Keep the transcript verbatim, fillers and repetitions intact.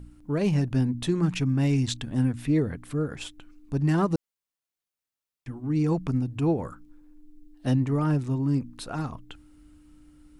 Ray had been too much amazed to interfere at first, but now that to reopen the door and drive the lynx out.